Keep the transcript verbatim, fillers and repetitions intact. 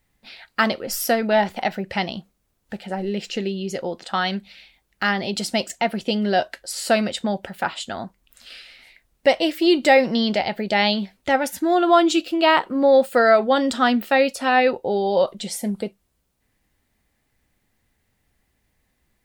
And it was so worth every penny because I literally use it all the time. And it just makes everything look so much more professional. But if you don't need it every day, there are smaller ones you can get, more for a one-time photo or just some good